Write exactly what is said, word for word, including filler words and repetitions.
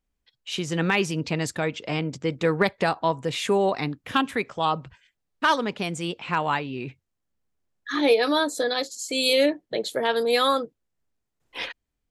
She's an amazing tennis coach and the director of the Shore and Country Club. Carla McKenzie, how are you? Hi, Emma. So nice to see you. Thanks for having me on.